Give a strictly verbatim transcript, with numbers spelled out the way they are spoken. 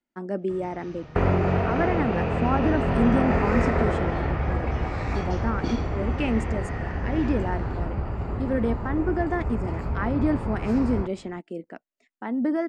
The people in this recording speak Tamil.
அங்கே பி ஆர் அம்பேத்கர். அவரை நாங்கள் ஃபாதர் ஆஃப் இந்தியன் கான்ஸ்டியூஷன் கூப்பிடுறோம். இவர் தான் இப்போ இருக்க யங்ஸ்டர்ஸ்க்கு ஐடியலாக இருக்கார். இவருடைய பண்புகள் தான் இவரை ஐடியல் ஃபார் யங் ஜென்ரேஷன் ஆக்கியிருக்கு. பண்புகள்